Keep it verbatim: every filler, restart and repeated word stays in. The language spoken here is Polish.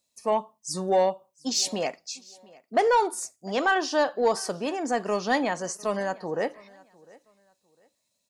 zło i śmierć. Będąc niemalże uosobieniem zagrożenia ze strony natury,